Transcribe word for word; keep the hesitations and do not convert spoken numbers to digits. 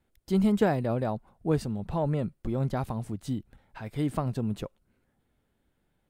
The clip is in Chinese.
今天就来聊聊为什么泡面不用加防腐剂还可以放这么久。